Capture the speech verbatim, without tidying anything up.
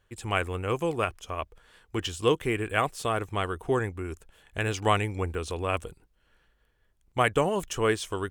to my Lenovo laptop, which is located outside of my recording booth and is running Windows eleven. My D A W of choice for